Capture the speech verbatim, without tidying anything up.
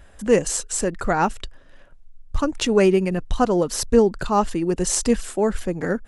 "This," said Kraft, punctuating in a puddle of spilled coffee with a stiff forefinger,